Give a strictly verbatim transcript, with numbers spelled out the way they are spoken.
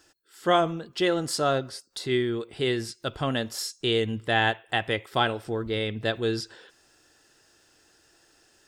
From Jalen Suggs to his opponents in that epic Final Four game that was